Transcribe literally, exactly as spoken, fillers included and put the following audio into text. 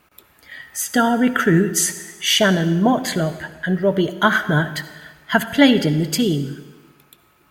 Star recruits Shannon Motlop and Robbie Ahmat have played in the team.